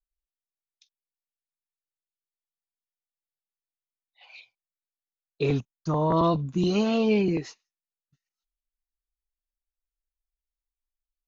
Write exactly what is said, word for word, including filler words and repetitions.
El top diez.